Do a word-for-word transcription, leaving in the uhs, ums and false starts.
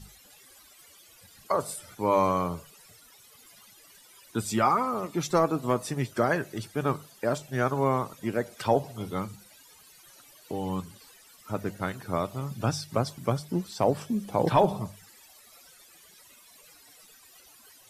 Das war... Das Jahr gestartet war ziemlich geil. Ich bin am ersten Januar direkt tauchen gegangen und hatte keinen Kater. Was, was, was du? Saufen? Tauchen? Tauchen.